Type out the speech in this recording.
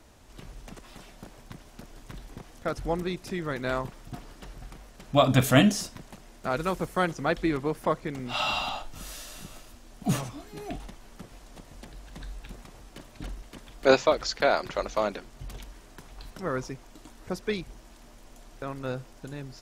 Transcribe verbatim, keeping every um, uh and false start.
It's one v two right now. What, the friends? I don't know if they're friends. It might be. We're both fucking... oh. Where the fuck's Cat? I'm trying to find him. Where is he? Press B. Down the, the names.